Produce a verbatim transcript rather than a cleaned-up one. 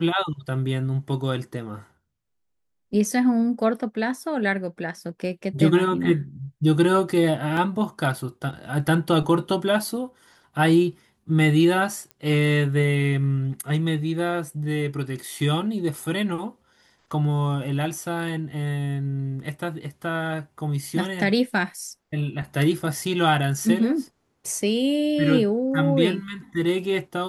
Claro, también un poco del tema. ¿Y eso es un corto plazo o largo plazo? ¿Qué, qué te Yo creo imaginas? que, yo creo que a ambos casos, ta- a- tanto a corto plazo, hay medidas eh, de, mm, hay medidas de protección y de freno, como el alza en, en estas, estas Las comisiones, tarifas. en las tarifas, sí, los Ujú. aranceles, pero Sí, también uy. me enteré que Estados